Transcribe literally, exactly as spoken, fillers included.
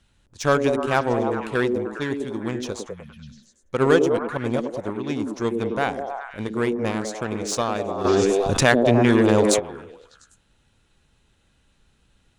The charge of the cavalrymen carried them clear through the Winchester engines, but a regiment coming up to the relief drove them back, and the great mass, turning aside, attacked anew elsewhere.